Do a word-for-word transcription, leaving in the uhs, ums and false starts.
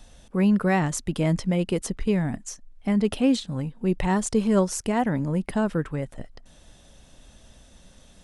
Green grass began to make its appearance, and occasionally we passed a hill scatteringly covered with it.